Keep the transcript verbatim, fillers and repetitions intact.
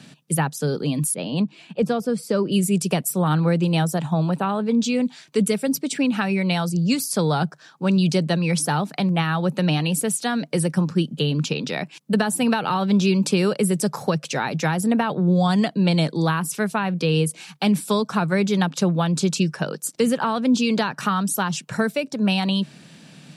is absolutely insane. It's also so easy to get salon-worthy nails at home with Olive and June. The difference between how your nails used to look when you did them yourself and now with the Mani system is a complete game changer. The best thing about Olive and June too is it's a quick dry. Dries in about one minute, lasts for five days, and full coverage in up to one to two coats. Visit olive and june dot com slash perfect mani.